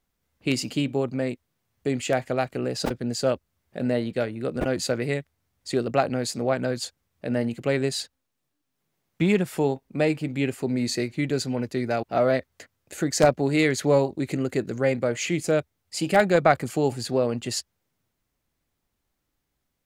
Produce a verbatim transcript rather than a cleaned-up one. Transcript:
Here's your keyboard, mate. Boom shakalaka, let's open this up. And there you go. You got the notes over here. So you got the black notes and the white notes. And then you can play this. Beautiful, making beautiful music. Who doesn't want to do that? All right. For example, here as well, we can look at the rainbow shooter. So you can go back and forth as well and just